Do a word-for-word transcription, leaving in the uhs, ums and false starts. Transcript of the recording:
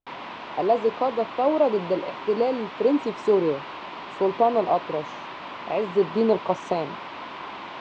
الذي قاد الثورة ضد الاحتلال الفرنسي في سوريا. سلطان الأطرش عز الدين القسام.